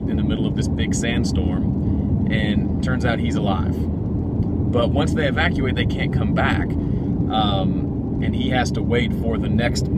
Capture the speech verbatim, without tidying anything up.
in the middle of this big sandstorm, and turns out he's alive. But once they evacuate, they can't come back, um, and he has to wait for the next